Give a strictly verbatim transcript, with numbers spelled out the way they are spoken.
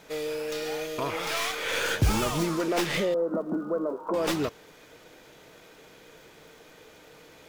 Uh, love me when I'm here, love me when I'm gone.